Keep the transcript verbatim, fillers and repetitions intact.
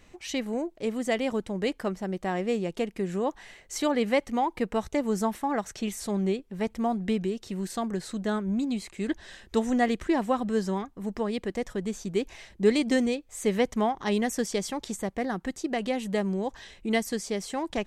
chez vous et vous allez retomber, comme ça m'est arrivé il y a quelques jours, sur les vêtements que portaient vos enfants lorsqu'ils sont nés, vêtements de bébé qui vous semblent soudain minuscules, dont vous n'allez plus avoir besoin. Vous pourriez peut-être décider de les donner, ces vêtements, à une association qui s'appelle Un Petit Bagage d'Amour, une association qui a